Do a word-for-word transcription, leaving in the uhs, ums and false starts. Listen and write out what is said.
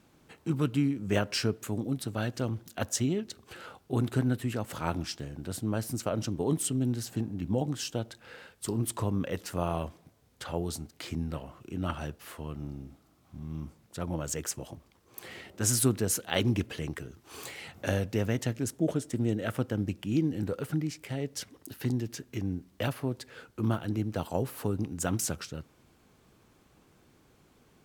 über die Wertschöpfung und so weiter erzählt und können natürlich auch Fragen stellen. Das sind meistens Veranstaltungen, bei uns zumindest, finden die morgens statt. Zu uns kommen etwa tausend Kinder innerhalb von, hm, sagen wir mal, sechs Wochen. Das ist so das Eigengeplänkel. Äh, der Welttag des Buches, den wir in Erfurt dann begehen, in der Öffentlichkeit, findet in Erfurt immer an dem darauffolgenden Samstag statt.